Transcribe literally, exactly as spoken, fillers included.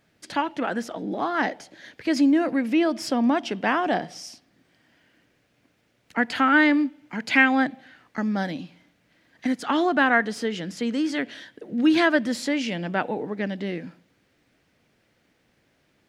He's talked about this a lot because he knew it revealed so much about us. Our time, our talent, our money. And it's all about our decisions. See, these are, we have a decision about what we're going to do.